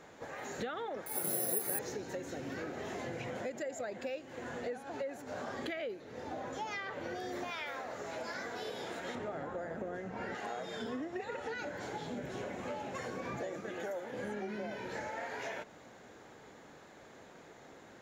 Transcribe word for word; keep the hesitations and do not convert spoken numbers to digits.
Don't. This actually tastes like cake. It tastes like cake? It's, it's cake. Yeah, me now. Go ahead, go ahead, go ahead. Take a picture.